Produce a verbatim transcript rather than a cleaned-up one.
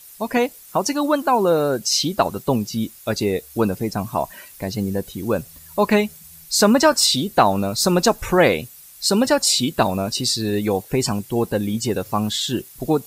OK， 好，这个问到了祈祷的动机，而且问得非常好，感谢您的提问。OK， 什么叫祈祷呢？什么叫 pray？ 什么叫祈祷呢？其实有非常多的理解的方式，不过